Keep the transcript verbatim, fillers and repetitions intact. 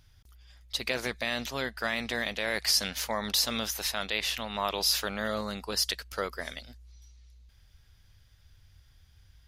Together Bandler, Grinder, and Ericsson formed some of the foundational models for neurolinguistic programming.